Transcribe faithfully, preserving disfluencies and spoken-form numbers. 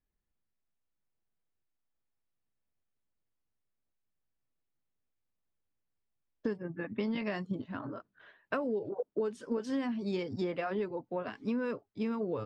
对对对，边界感挺强的。哎，我我我之我之前也也了解过波兰，因为因为我